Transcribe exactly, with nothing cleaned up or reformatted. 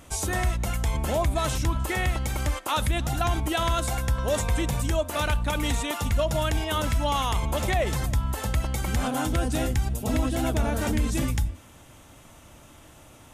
On va shooter avec l'ambiance au studio Baraka Music Domoni en juin. Ok. Narangote, on mange la Baraka Music.